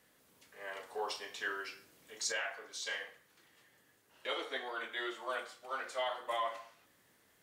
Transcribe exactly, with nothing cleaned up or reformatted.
And of course the interior is exactly the same. The other thing we're going to do is we're going to, we're going to talk about